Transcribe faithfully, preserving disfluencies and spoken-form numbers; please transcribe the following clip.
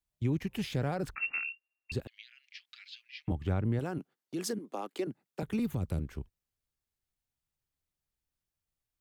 یہ وچھِتھ چھُ شرارت زِ امیرن چھُ قرضو نِش مۄکجار میلان ییٚلہِ زن باقین تکلیف واتان چھُ۔